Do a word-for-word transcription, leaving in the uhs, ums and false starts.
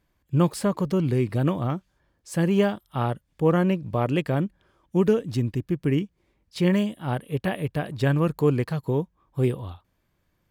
ᱱᱚᱠᱥᱟ ᱠᱚᱫᱚ ᱞᱟᱹᱭ ᱜᱟᱱᱚᱜᱼᱟ ᱥᱟᱹᱨᱤᱭᱟᱜ ᱟᱨ ᱯᱳᱣᱨᱟᱱᱤᱠ ᱵᱟᱨ ᱞᱮᱠᱟᱱ ᱩᱰᱟᱹᱜ ᱡᱤᱱᱛᱤᱯᱤᱯᱤᱲ, ᱪᱮᱬᱮ ᱟᱨ ᱮᱴᱟᱜ ᱮᱴᱟᱜ ᱡᱟᱱᱣᱟᱨ ᱠᱚ ᱞᱮᱠᱟ ᱠᱚ ᱦᱳᱭᱳᱜᱼᱟ ᱾